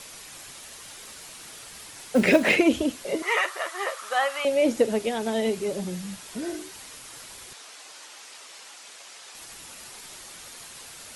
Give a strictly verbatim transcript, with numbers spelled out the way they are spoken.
かっこいい。だいぶイメージとかけ離れるけど。